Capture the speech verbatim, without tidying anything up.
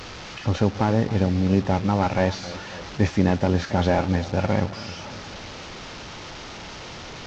El seu pare era un militar navarrès destinat a les casernes de Reus.